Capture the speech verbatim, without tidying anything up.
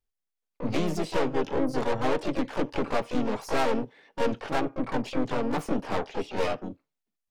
Wie sicher wird unsere heutige Kryptographie noch sein, wenn Quantencomputer massentauglich werden?